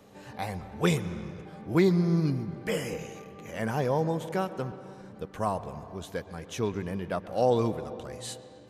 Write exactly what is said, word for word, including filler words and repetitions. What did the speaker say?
and win, win big. And I almost got them. The problem was that my children ended up all over the place.